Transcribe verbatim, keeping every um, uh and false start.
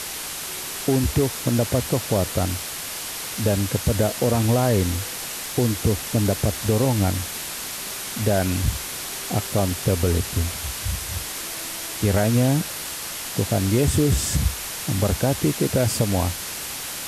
untuk mendapat kekuatan, dan kepada orang lain untuk mendapat dorongan dan accountability. Kiranya Tuhan Yesus memberkati kita semua.